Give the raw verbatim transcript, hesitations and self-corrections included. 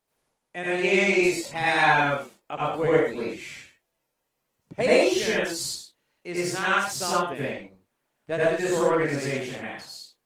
and the Yankees have a quick leash. Patience is not something that this organization has.